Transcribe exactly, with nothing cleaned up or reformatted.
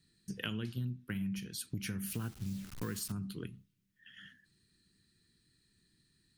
with elegant branches which are flattened horizontally.